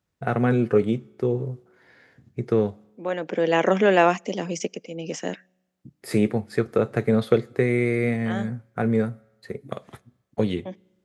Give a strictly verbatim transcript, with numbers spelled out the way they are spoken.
armar el rollito y todo. Bueno, pero el arroz lo lavaste las veces que tiene que ser. Sí, pues, ¿cierto? Hasta que no Ah. suelte almidón. Sí. O- Oye, Mm.